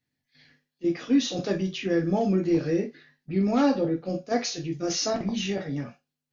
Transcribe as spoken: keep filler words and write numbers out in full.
Les crues sont habituellement modérées, du moins dans le contexte du bassin ligérien.